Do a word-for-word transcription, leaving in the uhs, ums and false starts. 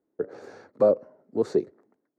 but we'll see.